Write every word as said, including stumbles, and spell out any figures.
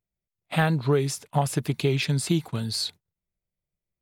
hand-wrist ossification sequence.